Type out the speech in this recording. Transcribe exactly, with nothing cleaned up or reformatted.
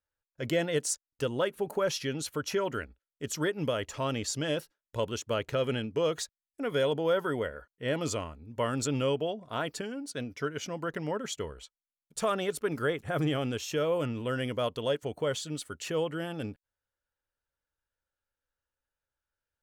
Again, it's Delightful Questions for Children. It's written by Tawny Smith, published by Covenant Books, and available everywhere: Amazon, Barnes and Noble, iTunes, and traditional brick-and-mortar stores. Tawny, it's been great having you on the show and learning about delightful questions for children. And